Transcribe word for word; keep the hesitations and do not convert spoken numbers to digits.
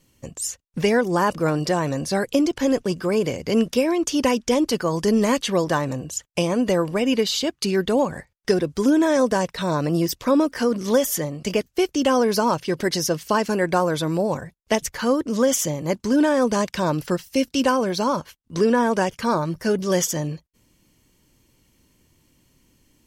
Their lab-grown diamonds are independently graded and guaranteed identical to natural diamonds, and they're ready to ship to your door. Go to Blue Nile dot com and use promo code LISTEN to get fifty dollars off your purchase of five hundred dollars or more. That's code LISTEN at Blue Nile dot com for fifty dollars off. Blue Nile dot com, code LISTEN.